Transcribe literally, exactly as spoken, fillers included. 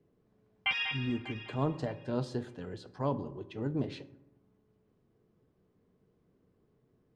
You could contact us if there is a problem with your admission.